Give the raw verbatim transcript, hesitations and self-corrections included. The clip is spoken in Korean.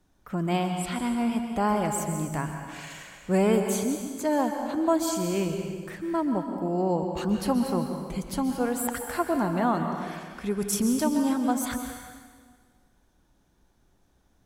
군에 사랑을 했다 였습니다. 왜 진짜 한 번씩 큰맘 먹고 방청소, 대청소를 싹 하고 나면, 그리고 짐 정리 한번 싹